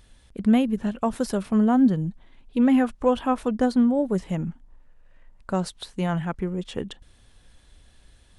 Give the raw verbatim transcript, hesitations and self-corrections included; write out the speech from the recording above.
It may be that officer from London. He may have brought half a dozen more with him," gasped the unhappy Richard.